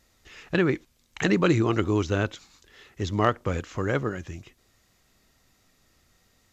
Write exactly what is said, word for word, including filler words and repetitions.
Anyway, anybody who undergoes that is marked by it forever, I think.